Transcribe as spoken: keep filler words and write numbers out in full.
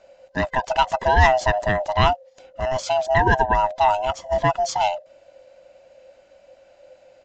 I've got to get to Collier sometime today, and there seems no other way of doing it that I can see.